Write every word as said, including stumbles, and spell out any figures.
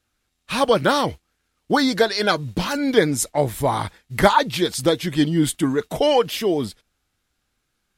How about now, where you got an abundance of uh, gadgets that you can use to record shows?